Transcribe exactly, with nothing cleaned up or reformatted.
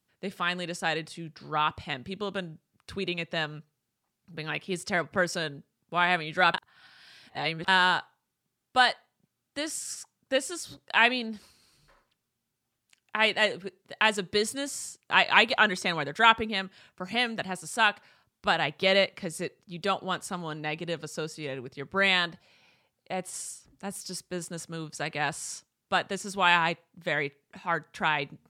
they finally decided to drop him. People have been tweeting at them, being like, he's a terrible person. Why haven't you dropped him? Uh, but this, this is, I mean, I, I as a business, I, I understand why they're dropping him. For him, that has to suck, but I get it because it you don't want someone negative associated with your brand. It's that's just business moves, I guess. But this is why I very hard tried